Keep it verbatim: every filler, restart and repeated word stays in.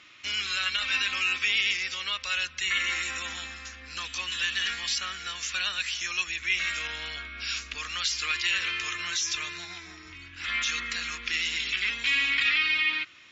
La nave del olvido no ha partido, no condenemos al naufragio lo vivido, por nuestro ayer, por nuestro amor, yo te lo pido.